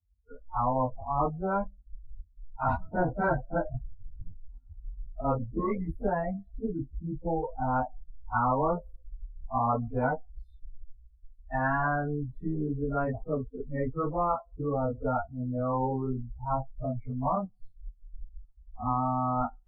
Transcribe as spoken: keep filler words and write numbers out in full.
Our object. A big thanks to the people at Alice Objects and to the nice folks at MakerBot who I've gotten to know over the past bunch of months. Uh,